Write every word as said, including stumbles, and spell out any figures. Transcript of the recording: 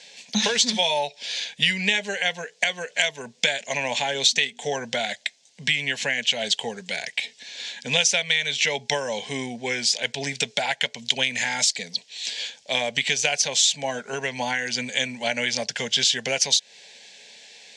First of all, you never, ever, ever, ever bet on an Ohio State quarterback being your franchise quarterback. Unless that man is Joe Burrow, who was, I believe, the backup of Dwayne Haskins. Uh, because that's how smart Urban Meyers, and, and I know he's not the coach this year, but that's how